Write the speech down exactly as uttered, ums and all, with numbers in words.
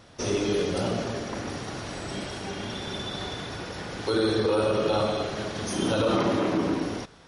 ഒരു പ്രധാനപ്പെട്ട സ്ഥലം